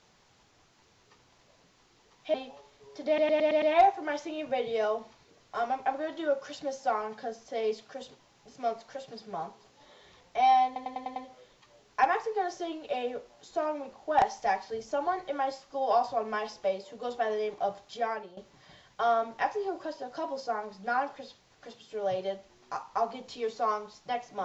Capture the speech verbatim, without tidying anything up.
Hey, today for my singing video, um, I'm, I'm going to do a Christmas song because today's Christmas, this month's Christmas month, and I'm actually going to sing a song request. Actually, someone in my school, also on MySpace, who goes by the name of Johnny, um, actually requested a couple songs non-Christmas related. I'll get to your songs next month.